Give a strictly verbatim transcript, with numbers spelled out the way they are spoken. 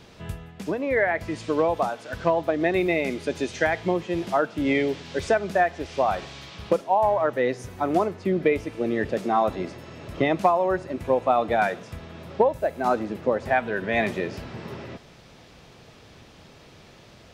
Linear axes for robots are called by many names such as track motion, R T U, or seventh axis slide, but all are based on one of two basic linear technologies, cam followers and profile guides. Both technologies, of course, have their advantages.